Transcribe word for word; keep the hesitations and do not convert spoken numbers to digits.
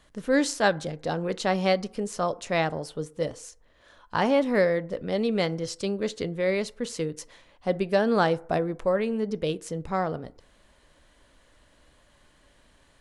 The first subject on which I had to consult Traddles was this. I had heard that many men distinguished in various pursuits had begun life by reporting the debates in Parliament.